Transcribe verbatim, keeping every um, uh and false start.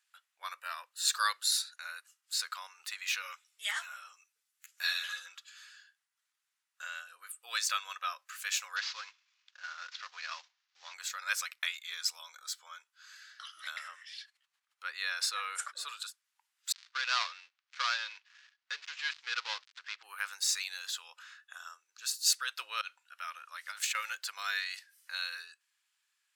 one about Scrubs, a sitcom T V show. Yeah. Um, and uh, we've always done one about professional wrestling. Uh, it's probably our longest run. That's like eight years long at this point. Oh my um, gosh. But yeah, so cool. Sort of just spread out and try and introduce Medabots to people who haven't seen it, or um, just spread the word about it. Like, I've shown it to my uh,